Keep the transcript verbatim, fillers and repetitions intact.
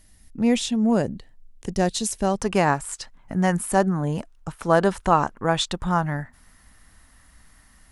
Meerschaum would. The Duchess felt aghast, and then suddenly a flood of thought rushed upon her.